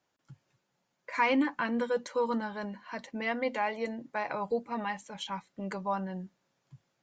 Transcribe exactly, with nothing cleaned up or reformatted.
Keine andere Turnerin hat mehr Medaillen bei Europameisterschaften gewonnen.